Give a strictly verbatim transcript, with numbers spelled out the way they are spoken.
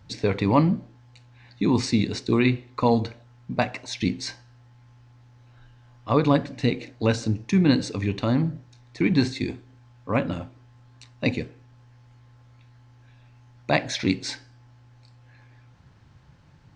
thirty-one, you will see a story called Back Streets. I would like to take less than two minutes of your time to read this to you right now. Thank you. Back Streets.